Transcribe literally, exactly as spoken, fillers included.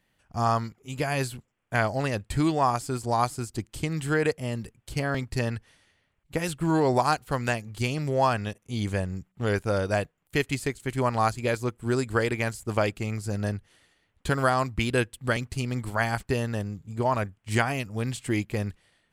Um, you guys uh, only had two losses, losses to Kindred and Carrington. You guys grew a lot from that game one, even with uh, that fifty-six fifty-one loss. You guys looked really great against the Vikings, and then turn around, beat a ranked team in Grafton, and you go on a giant win streak. And